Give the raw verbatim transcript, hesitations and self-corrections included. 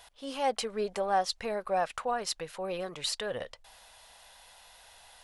He had to read the last paragraph twice before he understood it.